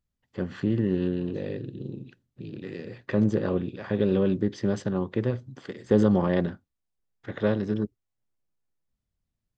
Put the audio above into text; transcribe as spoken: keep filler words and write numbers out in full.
كان في ال... ال- الكنز او الحاجه اللي هو البيبسي مثلا او كده في ازازه معينه. فاكرها الازازه؟